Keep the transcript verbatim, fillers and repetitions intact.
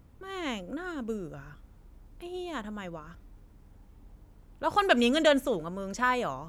แม่งน่าเบื่อไอ้เหี้ยทำไมวะแล้วคนแบบนี้เงินเดือนสูงอะมึงใช่หรอ